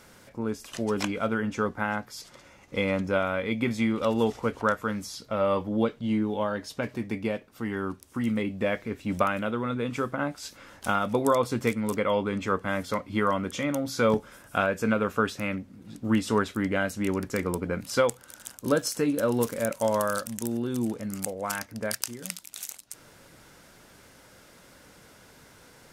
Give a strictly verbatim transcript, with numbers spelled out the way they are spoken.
list for the other intro packs, and uh, it gives you a little quick reference of what you are expected to get for your pre-made deck if you buy another one of the intro packs. Uh, but we're also taking a look at all the intro packs here on the channel, so uh, it's another first-hand resource for you guys to be able to take a look at them. So let's take a look at our blue and black deck here.